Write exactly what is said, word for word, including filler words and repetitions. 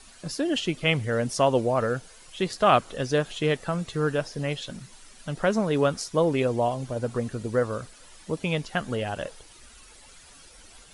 As soon as she came here and saw the water, she stopped as if she had come to her destination, and presently went slowly along by the brink of the river, looking intently at it.